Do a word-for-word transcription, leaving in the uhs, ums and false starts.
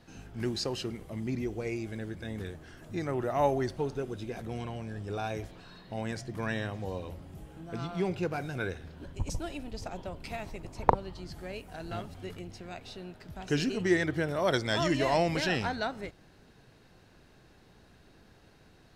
new social media wave and everything that, you know, to always post up what you got going on in your life on Instagram or no. you, you don't care about none of that? It's not even just that I don't care. I think the technology is great. I love yeah. the interaction capacity. Because you can be an independent artist now. Oh, you, yeah, your own machine. Yeah, I love it.